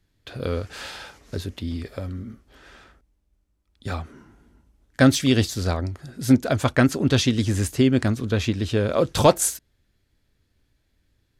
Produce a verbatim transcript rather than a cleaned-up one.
Äh, also die, ähm, ja, ganz schwierig zu sagen. Es sind einfach ganz unterschiedliche Systeme, ganz unterschiedliche, trotz